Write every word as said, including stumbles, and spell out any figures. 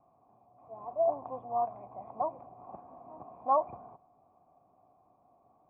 Yeah, I think there's water right there. Nope. Nope.